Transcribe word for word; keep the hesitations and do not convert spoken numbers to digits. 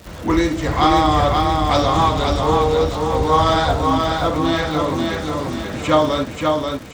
والانتحار على هذا الفوز. الله أبنائنا إن شاء الله إن شاء الله